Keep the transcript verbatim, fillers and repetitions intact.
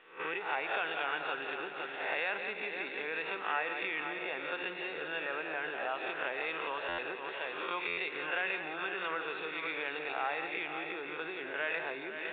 ഒരു ഹൈക്കാണ് കാണാൻ സാധിച്ചത്. I R C T C ഏകദേശം ആയിരത്തി എഴുന്നൂറ്റി അൻപത്തഞ്ച് എന്ന ലെവലിലാണ് ലാസ്റ്റ് ഫ്രൈഡേയിൽ ക്ലോസ് ആയത്. സ്റ്റോക്കിന്റെ ഇൻട്രാഡേ മൂവ്മെന്റ് നമ്മൾ പരിശോധിക്കുകയാണെങ്കിൽ ആയിരത്തി എണ്ണൂറ്റി ഒൻപത് ഇൻട്രാഡേ ഹൈയും